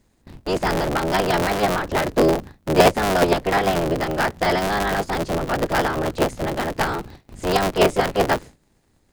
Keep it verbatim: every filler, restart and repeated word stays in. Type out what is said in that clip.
ఈ సందర్భంగా ఎమ్మెల్యే మాట్లాడుతూ దేశంలో ఎక్కడా లేని విధంగా తెలంగాణలో సంక్షేమ పథకాలు అమలు చేస్తున్న ఘనత సీఎం కేసీఆర్కే